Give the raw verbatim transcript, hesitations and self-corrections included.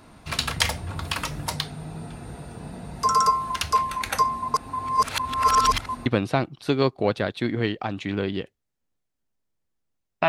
基本上这个国家就会安居乐业。